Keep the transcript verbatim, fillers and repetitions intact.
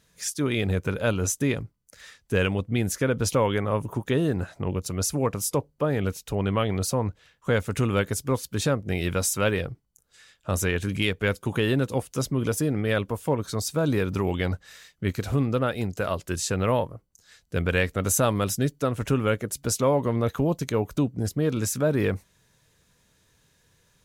sextio enheter L S D. Däremot minskade beslagen av kokain, något som är svårt att stoppa enligt Tony Magnusson, chef för Tullverkets brottsbekämpning i Västsverige. Han säger till G P att kokainet ofta smugglas in med hjälp av folk som sväljer drogen, vilket hundarna inte alltid känner av. Den beräknade samhällsnyttan för Tullverkets beslag av narkotika och dopningsmedel i Sverige